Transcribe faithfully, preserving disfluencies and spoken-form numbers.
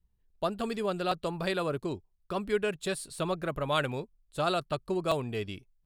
పంతొమ్మిది వందల తొంభైల వరకు కంప్యూటర్ చెస్ సమగ్ర ప్రమాణము చాలా తక్కువగా ఉండేది.